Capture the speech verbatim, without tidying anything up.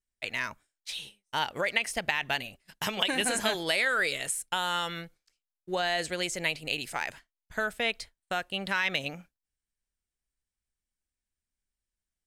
right now. Uh, right next to Bad Bunny. I'm like, this is hilarious. Um, was released in nineteen eighty-five. Perfect fucking timing.